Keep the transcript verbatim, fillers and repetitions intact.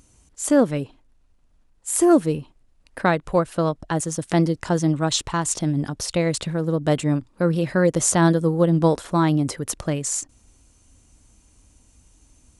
"Sylvie! Sylvie!" cried poor Philip as his offended cousin rushed past him and upstairs to her little bedroom, where he heard the sound of the wooden bolt flying into its place.